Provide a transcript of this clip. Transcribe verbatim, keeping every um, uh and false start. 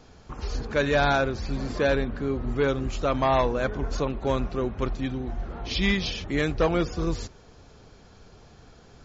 Se calhar, se disserem que o governo está mal, é porque são contra o partido X, e então esse